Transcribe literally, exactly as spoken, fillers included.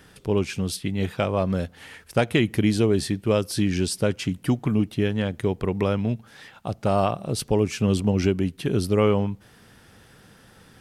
spoločnosti nechávame v takej krízovej situácii, že stačí ťuknutie nejakého problému a tá spoločnosť môže byť zdrojom